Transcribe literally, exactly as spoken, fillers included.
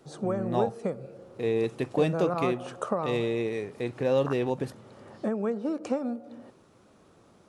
No. Eh, te cuento que eh, el creador de Bob Esponja,